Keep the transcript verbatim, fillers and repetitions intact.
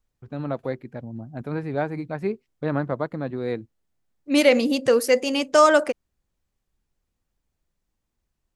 Usted no me la puede quitar, mamá. Entonces, si vas a seguir así, voy a llamar a mi papá que me ayude él. Mire, mijito, usted tiene todo lo que